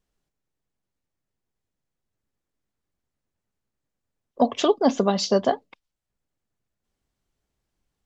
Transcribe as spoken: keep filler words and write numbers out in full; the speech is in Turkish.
Okçuluk nasıl başladı?